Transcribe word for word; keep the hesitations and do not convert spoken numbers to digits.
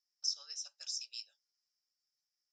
pasó desapercibido.